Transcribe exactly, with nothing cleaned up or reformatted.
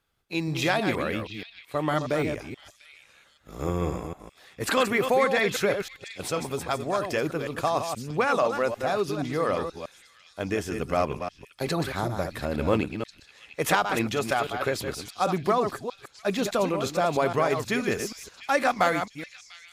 in January for Marbella. Oh. It's going to be a four-day trip, and some of us have worked out that it'll cost well over a thousand euro. And this is the problem. I don't have that kind of money. It's happening just after Christmas. I'll be broke. I just don't understand why brides do this. I got married